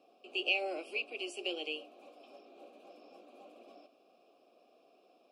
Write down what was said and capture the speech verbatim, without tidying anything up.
The error of reproducibility.